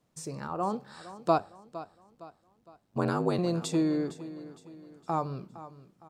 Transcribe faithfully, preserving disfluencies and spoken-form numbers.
missing out on. But when I went into um,